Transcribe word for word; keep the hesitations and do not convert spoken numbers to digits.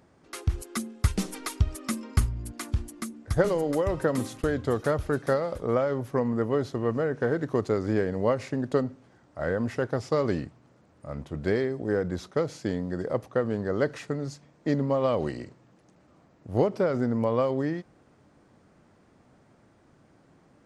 Hello, welcome to Straight Talk Africa, live from the Voice of America headquarters here in Washington. I am Shaka Sali, and today we are discussing the upcoming elections in Malawi. Voters in Malawi